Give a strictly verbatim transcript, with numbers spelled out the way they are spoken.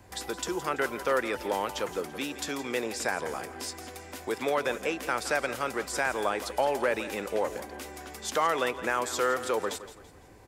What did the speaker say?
It's the two hundred thirtieth launch of the V two mini satellites. With more than eight thousand seven hundred satellites already in orbit, Starlink now serves over